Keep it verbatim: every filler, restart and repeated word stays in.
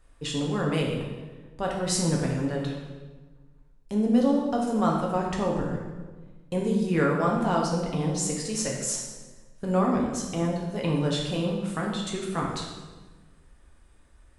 were made, but were soon abandoned. In the middle of the month of October, in the year one thousand sixty-six, the Normans and the English came front to front.